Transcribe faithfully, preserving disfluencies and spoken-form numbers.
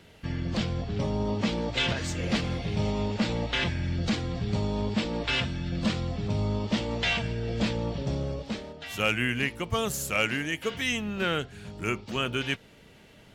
Salut les copains, salut les copines. Le point de départ